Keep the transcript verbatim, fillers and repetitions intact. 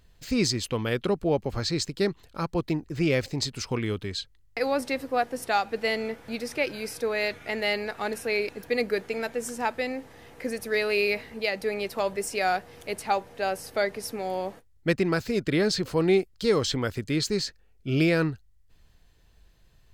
Θύζει στο μέτρο που αποφασίστηκε από την διεύθυνση του σχολείου της. It was difficult at the start, but then you just get used to it. And then, honestly, it's been a good thing that this has happened because it's really, yeah, doing year twelve this year, it's helped us focus more. Με την μαθήτρια συμφωνεί και ο συμμαθητής της, Λίαν